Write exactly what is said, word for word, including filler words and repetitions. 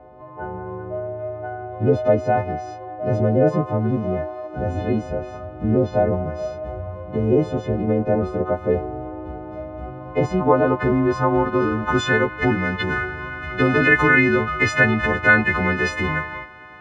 Los paisajes, las mañanas en familia, las risas, los aromas. De eso se alimenta nuestro café. Es igual a lo que vives a bordo de un crucero Pullman Tour, donde el recorrido es tan importante como el destino.